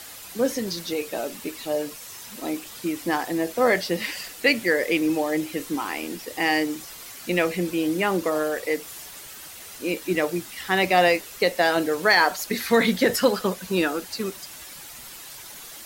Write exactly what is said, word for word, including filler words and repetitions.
listen to Jacob because, like, he's not an authoritative figure anymore in his mind. And, you know, him being younger, it's, you know, we kind of got to get that under wraps before he gets a little, you know, too